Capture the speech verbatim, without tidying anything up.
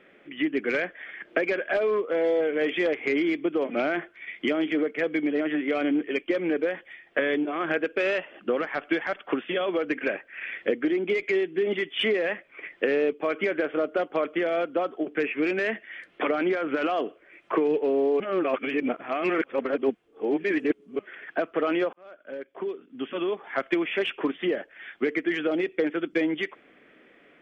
جدگره اگر او رجع هی بدونه یعنی وکه بمیره یعنی یعنی کم نبه نه هدف دوره هفته هفت کرسی او بردگره گرینگی که دنج چیه پارتیا دستراتا پارتیا داد و پشورینه پرانیا زلال کو هان خبر دو او بیده پرانیا کو دوصد و هفته و شش کرسیه و که تو جدانی پنجصد و پنج